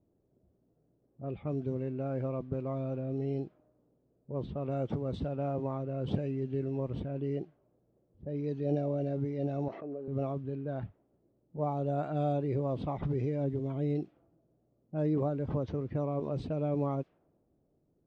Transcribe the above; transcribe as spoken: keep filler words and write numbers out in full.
الحمد لله رب العالمين، والصلاة والسلام على سيد المرسلين سيدنا ونبينا محمد بن عبد الله وعلى آله وصحبه أجمعين. أيها الإخوة الكرام، السلام عليكم.